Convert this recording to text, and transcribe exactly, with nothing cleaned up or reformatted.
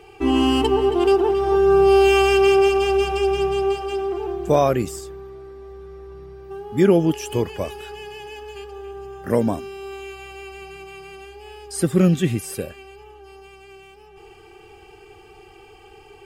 Varis. Bir ovuç torpaq. Roman. Sıfırıncı hissə.